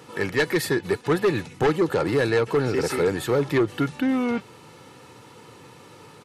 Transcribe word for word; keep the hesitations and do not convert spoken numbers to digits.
El día que se... Después del pollo que había Leo con el sí, referente, sí. Sube el tío... Tu, tu,